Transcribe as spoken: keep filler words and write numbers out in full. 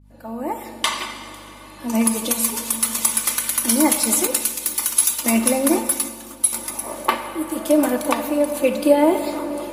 हुआ है अब इंडिकेटर से इन्हें अच्छे से फेंट लेंगे। ये देखिए हमारा कॉफ़ी अब फिट गया है।